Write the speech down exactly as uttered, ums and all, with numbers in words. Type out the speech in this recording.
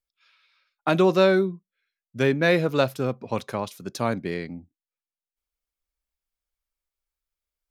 And although they may have left the podcast for the time being,